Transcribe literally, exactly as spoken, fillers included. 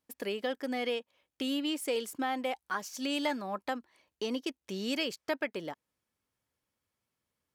സ്ത്രീകൾക്ക് നേരെ ടി.വി. സെയിൽസ്മാന്റെ അശ്ലീല നോട്ടം എനിക്ക് തീരെ ഇഷ്ടപ്പെട്ടില്ല.